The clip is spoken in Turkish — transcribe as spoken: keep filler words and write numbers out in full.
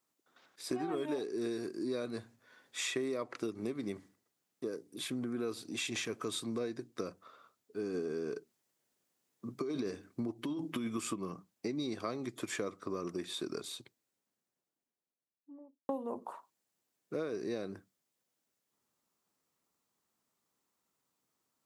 Senin öyle Yani e, yani şey yaptığın ne bileyim. Ya şimdi biraz işin şakasındaydık da e, böyle mutluluk duygusunu en iyi hangi tür şarkılarda hissedersin? mutluluk. Evet yani